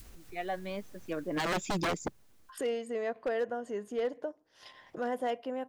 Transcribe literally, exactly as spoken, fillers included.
limpiar las mesas y ordenar las sillas. Sí, sí me acuerdo, sí es cierto. Más, ¿sabe qué me